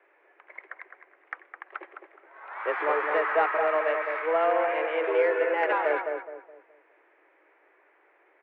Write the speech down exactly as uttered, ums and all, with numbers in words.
This one sits up a little bit slow and in near the net.